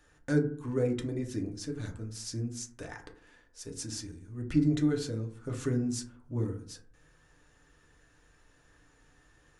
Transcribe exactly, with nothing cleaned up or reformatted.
A great many things have happened since that, said Cecilia, repeating to herself her friend's words.